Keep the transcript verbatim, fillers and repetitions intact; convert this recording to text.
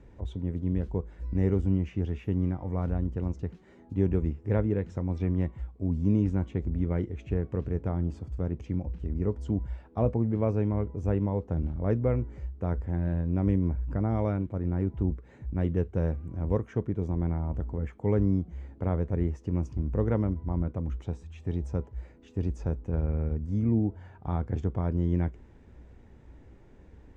osobně vidím jako nejrozumnější řešení na ovládání těla z těch diodových gravírek. Samozřejmě u jiných značek bývají ještě proprietární softwary přímo od těch výrobců, ale pokud by vás zajímal, zajímal ten Lightburn, tak na mém kanále tady na YouTube najdete workshopy, to znamená takové školení právě tady s tímhle s tím programem. Máme tam už přes čtyřicet, čtyřicet dílů a každopádně jinak